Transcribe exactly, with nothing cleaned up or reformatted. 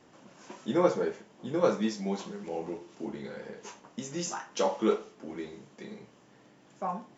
You know what's my you know what's this most memorable pudding I had is this chocolate pudding thing